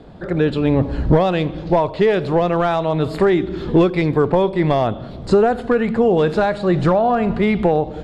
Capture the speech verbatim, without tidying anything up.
conditioning running while kids run around on the street looking for Pokemon. So that's pretty cool. It's actually drawing people